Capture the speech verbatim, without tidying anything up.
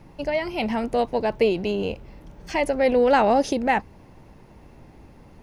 นี่ก็ยังเห็นทำตัวปกติดีใครจะไปรู้ล่ะว่าเขาคิดแบบ